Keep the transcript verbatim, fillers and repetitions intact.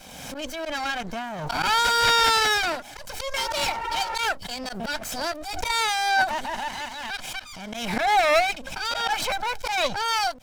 We're doing a lot of dough. Oh! That's a female deer! I know! And the bucks love the dough! And they heard... Oh, it's your birthday! Oh!